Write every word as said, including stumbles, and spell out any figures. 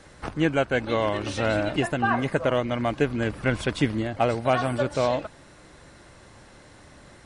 Nie dlatego, że jestem nieheteronormatywny, wręcz przeciwnie, ale uważam, że to